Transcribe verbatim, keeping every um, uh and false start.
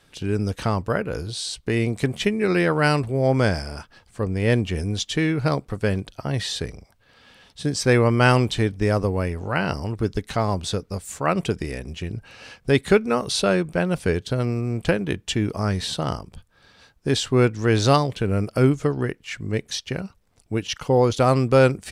in the carburetors being continually around warm air from the engines to help prevent icing. Since they were mounted the other way round with the carbs at the front of the engine, they could not so benefit and tended to ice up. This would result in an over-rich mixture, which caused unburnt